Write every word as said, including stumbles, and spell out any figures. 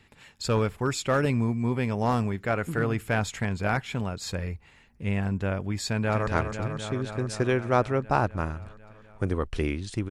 So if we're starting move, moving along, we've got a fairly mm-hmm. fast transaction, let's say, and uh, we send out our... At times, he was considered rather a bad man. When they were pleased, he was